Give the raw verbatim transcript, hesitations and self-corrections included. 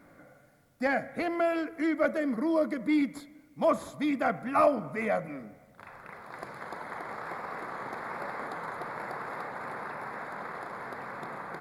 Der Himmel über dem Ruhrgebiet muss wieder blau werden.